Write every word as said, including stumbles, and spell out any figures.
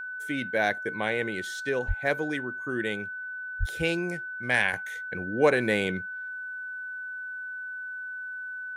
feedback that Miami is still heavily recruiting King Mack, and what a name.